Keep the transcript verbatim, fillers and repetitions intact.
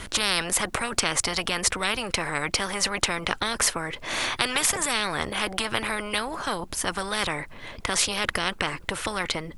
James had protested against writing to her till his return to Oxford, and Missus Allen had given her no hopes of a letter till she had got back to Fullerton.